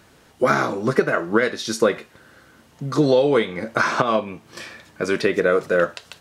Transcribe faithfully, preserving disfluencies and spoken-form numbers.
Wow, look at that red. It's just like glowing um, as they take it out there.